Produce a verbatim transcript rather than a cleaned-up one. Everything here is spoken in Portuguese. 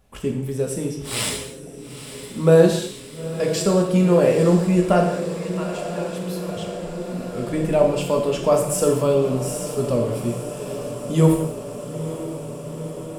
Curti que me fizessem isso. Mas a questão aqui não é, eu não queria estar a espiar as pessoas. Eu queria tirar umas fotos quase de surveillance photography. E eu